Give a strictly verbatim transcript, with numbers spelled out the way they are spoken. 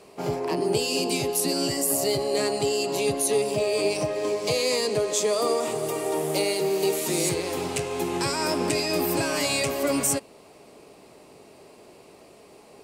I need you to listen, I need you to hear, and don't show any fear. I've been flying from